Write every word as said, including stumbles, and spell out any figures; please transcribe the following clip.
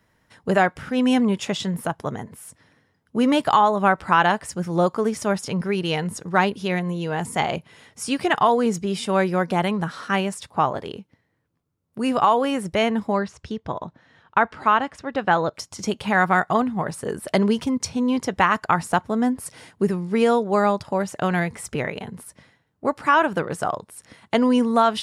with our premium nutrition supplements. We make all of our products with locally sourced ingredients right here in the U S A, so you can always be sure you're getting the highest quality. We've always been horse people. Our products were developed to take care of our own horses, and we continue to back our supplements with real-world horse owner experience. We're proud of the results, and we love